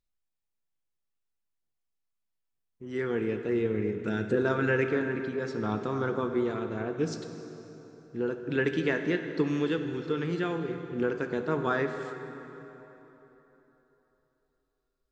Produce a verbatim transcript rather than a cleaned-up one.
ये बढ़िया था, ये बढ़िया था। चल अब लड़के और लड़की का सुनाता हूँ, मेरे को अभी याद आया जस्ट। लड़, लड़की कहती है तुम मुझे भूल तो नहीं जाओगे। लड़का कहता वाइफ